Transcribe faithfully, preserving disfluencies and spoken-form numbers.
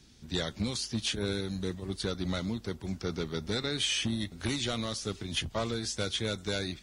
diagnostice evoluția din mai multe puncte de vedere și grija noastră principală este aceea de a-i